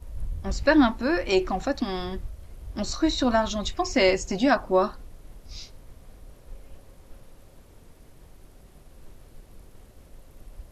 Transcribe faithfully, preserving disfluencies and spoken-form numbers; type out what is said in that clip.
On se perd un peu et qu'en fait on, on se rue sur l'argent. Tu penses que c'est- c'était dû à quoi?